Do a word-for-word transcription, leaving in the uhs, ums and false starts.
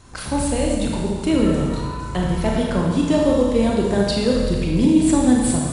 Française du groupe Théonor, un des fabricants leaders européens de peinture depuis mille huit cent vingt-cinq.